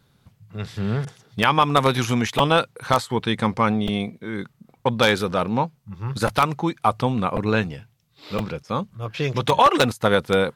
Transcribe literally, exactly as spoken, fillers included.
Mhm. Ja mam nawet już wymyślone hasło tej kampanii y, oddaję za darmo. Mhm. Zatankuj atom na Orlenie. Dobre, co? No pięknie. Bo to Orlen stawia te